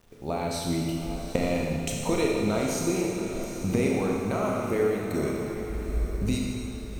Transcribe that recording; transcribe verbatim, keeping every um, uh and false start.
last week, and to put it nicely, they were not very good. The